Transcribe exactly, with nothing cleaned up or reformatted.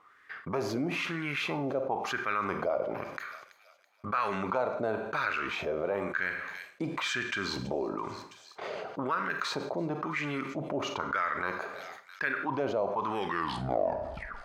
Bezmyślnie sięga po przypalony garnek. Baumgartner parzy się w rękę i krzyczy z bólu. Ułamek sekundy później upuszcza garnek. Ten uderza o podłogę.